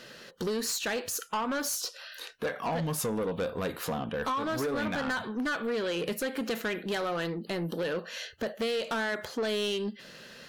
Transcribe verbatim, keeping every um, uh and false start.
blue stripes almost. They're almost a little bit like flounder. Almost really a little, not. but not not really. It's like a different yellow and, and blue. But they are playing